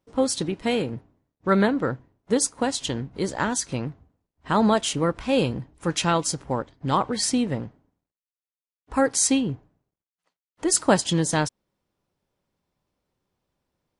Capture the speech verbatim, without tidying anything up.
supposed to be paying? Remember, this question is asking how much you are paying for child support, not receiving. Part C. This question is asking